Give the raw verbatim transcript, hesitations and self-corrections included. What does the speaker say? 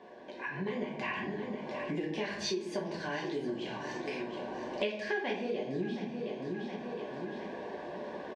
à Manhattan, le quartier central de New York. Elle travaillait la nuit,